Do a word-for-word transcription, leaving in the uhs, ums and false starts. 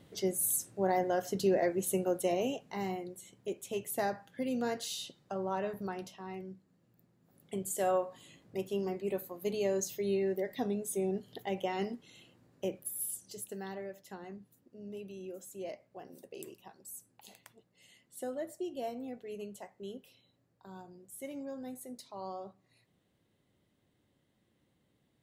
which is what I love to do every single day, and it takes up pretty much a lot of my time. And so making my beautiful videos for you, they're coming soon again. It's just a matter of time. Maybe you'll see it when the baby comes. So let's begin your breathing technique. Um, sitting real nice and tall.